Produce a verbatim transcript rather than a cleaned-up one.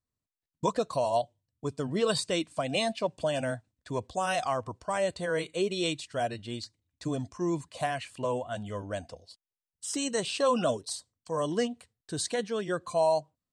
Book a call with the Real Estate Financial Planner to apply our proprietary eighty-eight strategies to improve cash flow on your rentals. See the show notes for a link to schedule your call